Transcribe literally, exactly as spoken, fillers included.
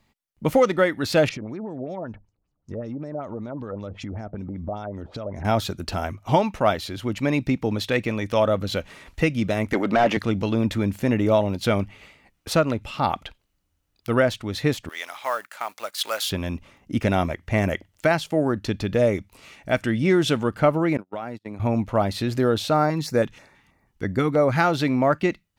Before the Great Recession, we were warned. Yeah, you may not remember unless you happen to be buying or selling a house at the time. Home prices, which many people mistakenly thought of as a piggy bank that would magically balloon to infinity all on its own, suddenly popped. The rest was history and a hard, complex lesson in economic panic. Fast forward to today. After years of recovery and rising home prices, there are signs that the go-go housing market